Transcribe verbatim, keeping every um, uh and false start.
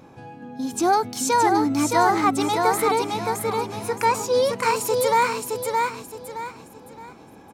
異常気象の謎をはじめとする難しい解説は